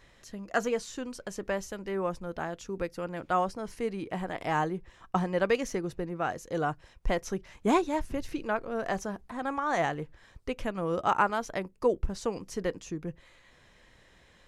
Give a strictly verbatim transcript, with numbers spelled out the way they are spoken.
tænke. Altså, jeg synes, at Sebastian, det er jo også noget, der er Tue begge to har nævnt. Der er også noget fedt i, at han er ærlig, og han netop ikke er Cirkus Pennywise eller Patrick. Ja, ja, fedt, fint nok. Altså, han er meget ærlig. Det kan noget, og Anders er en god person til den type.